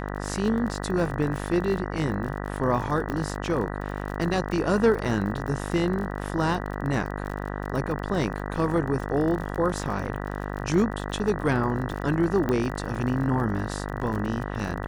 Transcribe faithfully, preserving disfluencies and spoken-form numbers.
seemed to have been fitted in for a heartless joke, and at the other end the thin, flat neck, like a plank covered with old horsehide, drooped to the ground under the weight of an enormous, bony head.